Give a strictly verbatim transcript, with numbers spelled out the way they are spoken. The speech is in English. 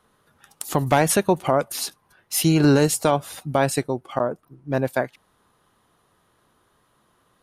For bicycle parts, see List of bicycle part manufacturers.